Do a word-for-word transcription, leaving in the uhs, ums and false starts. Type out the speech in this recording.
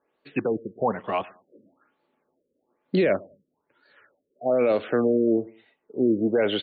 the basic point across. Yeah. I don't know. For me, you guys are